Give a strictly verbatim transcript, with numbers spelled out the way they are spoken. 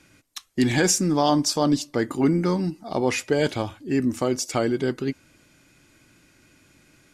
In Hessen waren zwar nicht bei Gründung, aber später ebenfalls Teile der Brigade.